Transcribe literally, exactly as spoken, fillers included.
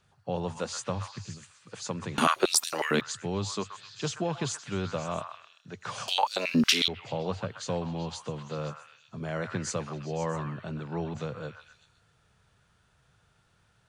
all of this stuff, because if, if something happens, then we're exposed. So just walk us through that, the cotton geopolitics almost of the American Civil War and, and the role that it